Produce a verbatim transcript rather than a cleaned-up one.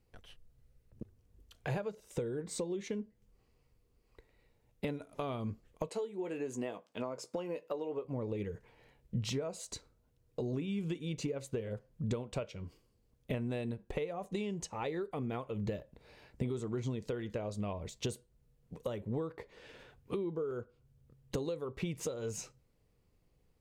I have a third solution, and um, I'll tell you what it is now, and I'll explain it a little bit more later. Just leave the E T Fs there, don't touch them, and then pay off the entire amount of debt. I think it was originally thirty thousand dollars. Just like work, Uber, deliver pizzas,